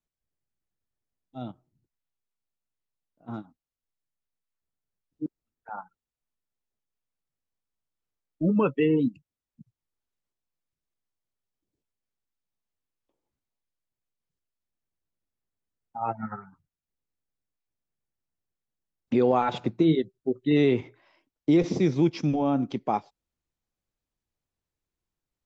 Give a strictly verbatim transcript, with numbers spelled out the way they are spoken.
Ah, ah, tá. Uma vez. Ah, eu acho que teve, porque esses últimos anos que passou,